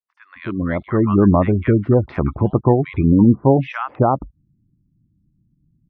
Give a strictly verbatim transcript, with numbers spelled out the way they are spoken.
Didn't upgrade your Mother's Day gift from typical to meaningful? Shop